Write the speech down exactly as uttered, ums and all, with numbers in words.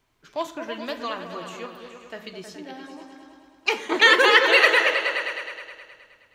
Je pense que je vais le mettre dans la voiture. T'as fait des signes derrière moi.